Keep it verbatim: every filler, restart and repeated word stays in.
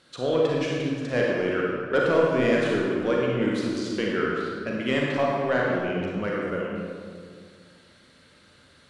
Toll attention to the tabulator, Reptile the answer with lightning moves of his fingers, and began talking rapidly into the microphone.